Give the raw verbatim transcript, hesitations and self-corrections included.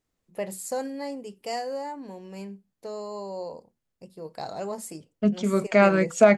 Persona indicada, momento equivocado, algo así. No sé si Equivocado, entiendes.